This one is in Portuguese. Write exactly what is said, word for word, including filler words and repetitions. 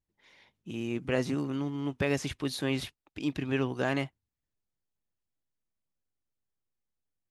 E o Brasil não, não pega essas posições em primeiro lugar, né?